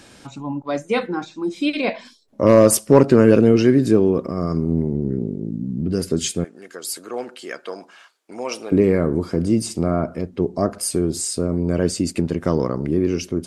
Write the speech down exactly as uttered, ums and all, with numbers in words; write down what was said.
в «Живом гвозде», в нашем эфире. Спор ты, наверное, уже видел достаточно, мне кажется, громкий о том, можно ли выходить на эту акцию с российским триколором. Я вижу, что у